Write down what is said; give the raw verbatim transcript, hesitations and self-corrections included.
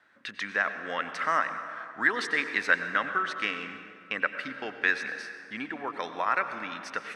to do that one time. Real estate is a numbers game and a people business. You need to work a lot of leads to